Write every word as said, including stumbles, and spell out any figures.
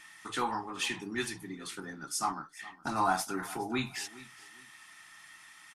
over and we're going to shoot the music videos for the end of the summer in the last three or four weeks.